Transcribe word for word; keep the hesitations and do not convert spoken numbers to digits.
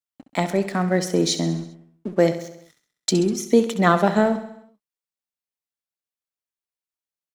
every conversation with, do you speak Navajo?